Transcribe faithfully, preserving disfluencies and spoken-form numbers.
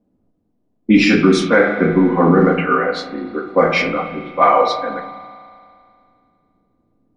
He should respect the Buharimeter as the reflection of his vows and the